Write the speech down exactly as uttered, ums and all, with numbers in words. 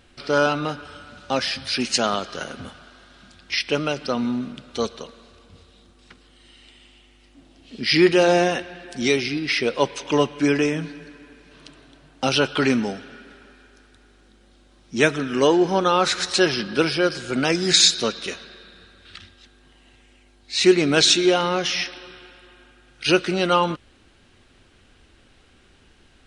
až třicátém. Čteme tam toto. Židé Ježíše obklopili a řekli mu, jak dlouho nás chceš držet v nejistotě? Jsi-li Mesiáš, řekni nám.